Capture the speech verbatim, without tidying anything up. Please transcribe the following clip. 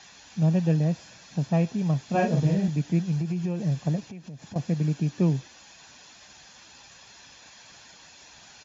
Nonetheless, society must strike a balance between individual and collective responsibility too.